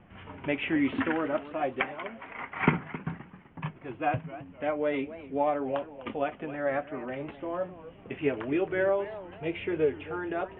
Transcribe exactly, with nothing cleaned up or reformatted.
make sure you store it upside down, because that, that way water won't collect in there after a rainstorm. If you have wheelbarrows, make sure they're turned up